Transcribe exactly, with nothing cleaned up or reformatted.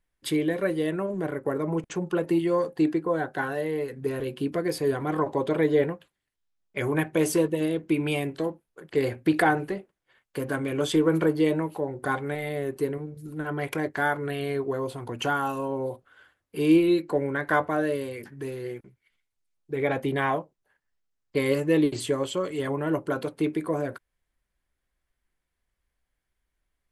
Chile relleno me recuerda mucho un platillo típico de acá de, de Arequipa que se llama rocoto relleno. Es una especie de pimiento que es picante, que también lo sirven relleno con carne, tiene un- una mezcla de carne, huevos sancochados y con una capa de, de, de gratinado, que es delicioso y es uno de los platos típicos de acá.